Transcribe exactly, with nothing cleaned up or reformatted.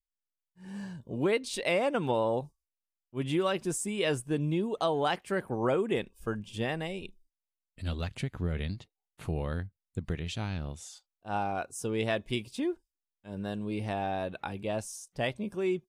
Which animal would you like to see as the new electric rodent for Gen eight? An electric rodent for the British Isles. Uh, so we had Pikachu, and then we had, I guess, technically